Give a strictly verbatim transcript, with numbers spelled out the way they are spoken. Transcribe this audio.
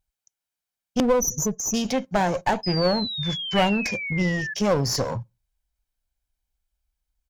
He was succeeded by Admiral Frank V. Kelso.